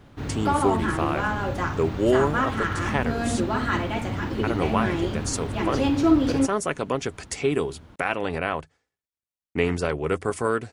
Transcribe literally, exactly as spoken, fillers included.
eighteen forty-five, the War of the Tatters. I don't know why I think that's so funny, but it sounds like a bunch of potatoes battling it out. Names I would have preferred: